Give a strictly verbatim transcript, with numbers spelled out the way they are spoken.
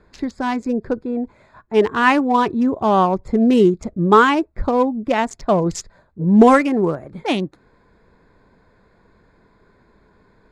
exercising, cooking, and I want you all to meet my co-guest host, Morgan Wood. Thank you.